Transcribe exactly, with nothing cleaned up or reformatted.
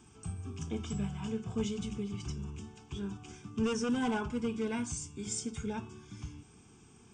Et puis bah là, le projet du beau lift. Genre, désolée, elle est un peu dégueulasse ici, tout là.